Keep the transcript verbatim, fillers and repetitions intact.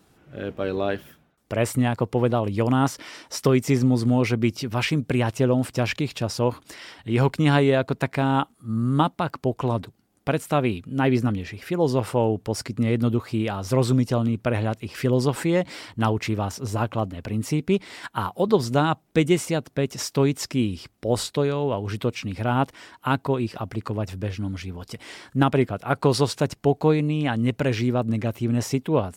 by life. Presne ako povedal Jonas, stoicizmus môže byť vašim priateľom v ťažkých časoch. Jeho kniha je ako taká mapa k pokladu. Predstaví najvýznamnejších filozofov, poskytne jednoduchý a zrozumiteľný prehľad ich filozofie, naučí vás základné princípy a odovzdá päťdesiatpäť stoických postojov a užitočných rád, ako ich aplikovať v bežnom živote. Napríklad, ako zostať pokojný a neprežívať negatívne situácie.